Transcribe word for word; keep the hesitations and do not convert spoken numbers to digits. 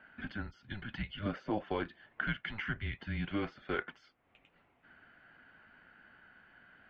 Pollutants, in particular sulfite, could contribute to the adverse effects.